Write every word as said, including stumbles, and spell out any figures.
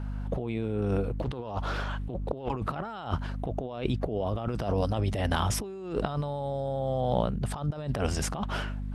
こういうことが起こるからここは以降上がるだろうなみたいな、そういうあのー、ファンダメンタルズですか